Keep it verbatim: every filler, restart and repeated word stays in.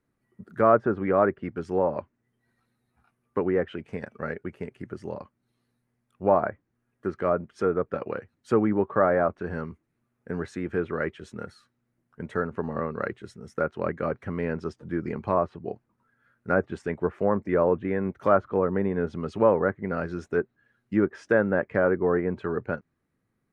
God says we ought to keep his law, but we actually can't, right? We can't keep his law. Why? Because God set it up that way. So we will cry out to him and receive his righteousness and turn from our own righteousness. That's why God commands us to do the impossible. And I just think Reformed theology and classical Arminianism as well recognizes that you extend that category into repentance.